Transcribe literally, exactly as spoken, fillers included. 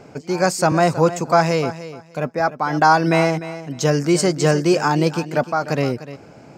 आरती का समय हो चुका है, कृपया पंडाल में जल्दी से जल्दी आने की कृपा करें।